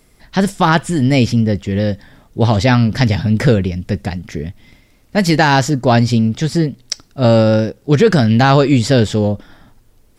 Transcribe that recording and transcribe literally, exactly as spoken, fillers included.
他是发自内心的觉得我好像看起来很可怜的感觉。但其实大家是关心，就是呃，我觉得可能大家会预设说，